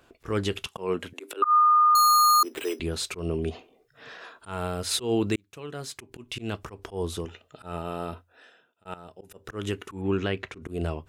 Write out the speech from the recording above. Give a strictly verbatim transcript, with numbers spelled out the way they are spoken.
project called Develop with Radio Astronomy. Uh, so they told us to put in a proposal uh, uh, of a project we would like to do in our